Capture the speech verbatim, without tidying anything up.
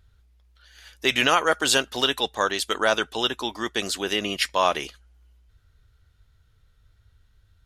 They do not represent political parties but rather political groupings within each body.